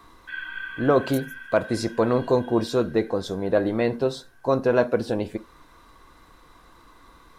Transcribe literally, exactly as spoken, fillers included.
Loki participó en un concurso de consumir alimentos contra la personificación